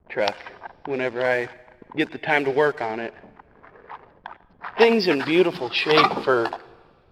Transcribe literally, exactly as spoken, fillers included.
truck whenever I get the time to work on it. Thing's in beautiful shape for